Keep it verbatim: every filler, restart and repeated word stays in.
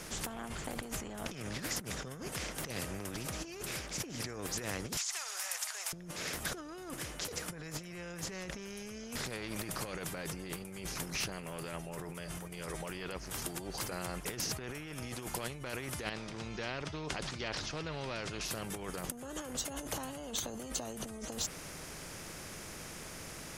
دارم خیلی زیاد. امروز میخوام در مورد زیرآب زنی صحبت کنیم. خب کی تا حالا زیرآب زده؟ خیلی کار بدیه این، میفروشن آدم ها رو، مهمونی ها رو. ما رو یه دفعه فروختن اسپری لیدوکائین برای دندون درد و تو یخچال ما برداشتن بردن. من همیشه هم ته ارشادی جدید میذاشتم.